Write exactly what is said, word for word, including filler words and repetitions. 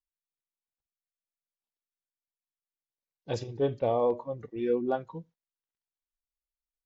¿Has intentado con ruido blanco?